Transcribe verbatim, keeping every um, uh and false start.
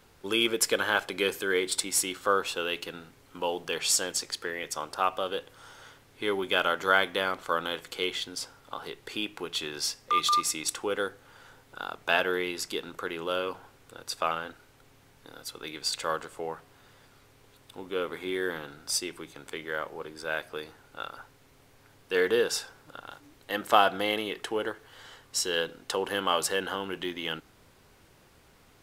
believe it's going to have to go through H T C first so they can mold their Sense experience on top of it. Here we got our drag down for our notifications. I'll hit Peep, which is H T C's Twitter. Uh, battery is getting pretty low. That's fine. Yeah, that's what they give us a charger for. We'll go over here and see if we can figure out what exactly. Uh, there it is. Uh, M five Manny at Twitter said, told him I was heading home to do the un